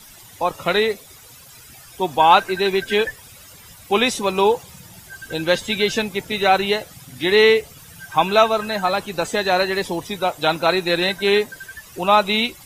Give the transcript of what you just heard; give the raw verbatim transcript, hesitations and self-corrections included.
और खड़े तो बाद इहदे विच पुलिस वल्लों इन्वेस्टिगेशन की जा रही है। जिहड़े हमलावर ने हालांकि दस्सिया जा रहा है, जिहड़े सोर्सिस जानकारी दे रहे हैं कि उन्हां दी